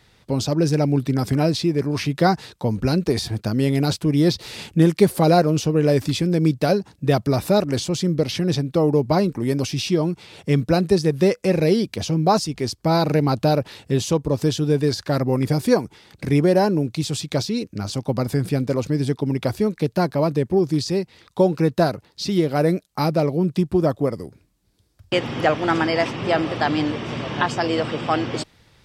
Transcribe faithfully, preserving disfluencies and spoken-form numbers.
responsables de la multinacional siderúrgica con plantes también en Asturias, nel que falaron sobre la decisión de Mittal de aplazarles sus inversiones en toda Europa, incluyendo Sisión, en plantes de D R I, que son básicas para rematar el so proceso de descarbonización. Rivera nun quiso sí casi, na so comparecencia ante los medios de comunicación que está acabando de producirse, concretar si llegaren a algún tipo de acuerdo. De alguna manera, efectivamente, también ha salido Gijón.